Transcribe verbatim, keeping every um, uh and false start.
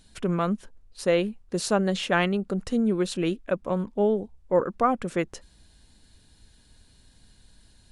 of the month, say the sun is shining continuously upon all or a part of it.